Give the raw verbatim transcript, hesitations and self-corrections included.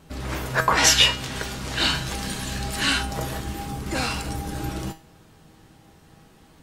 A question.